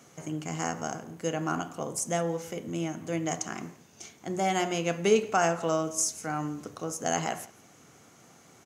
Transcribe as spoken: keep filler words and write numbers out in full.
I think I have a good amount of clothes that will fit me during that time. And then I make a big pile of clothes from the clothes that I have.